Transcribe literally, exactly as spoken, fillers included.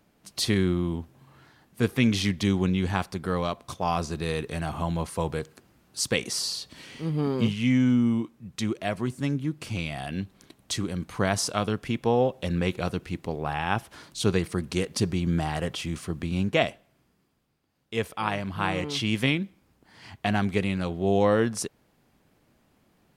to the things you do when you have to grow up closeted in a homophobic space. Mm-hmm. You do everything you can to impress other people and make other people laugh so they forget to be mad at you for being gay. If I am high mm. achieving and I'm getting awards